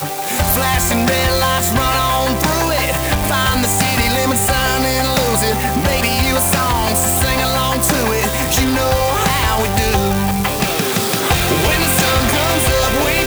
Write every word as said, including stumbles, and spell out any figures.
Flashing red lights, run on through it. Find the city limit sign and lose it. Baby, you a song, so sing along to it. You know how we do. When the sun comes up, we